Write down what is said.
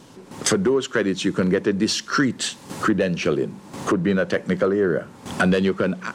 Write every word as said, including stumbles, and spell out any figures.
For those credits, you can get a discrete credentialing. Could be in a technical area. And then you can